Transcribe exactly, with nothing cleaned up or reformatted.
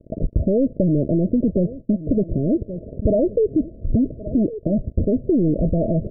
pull from it, and I think it does speak to the time, but also to speak to us personally about our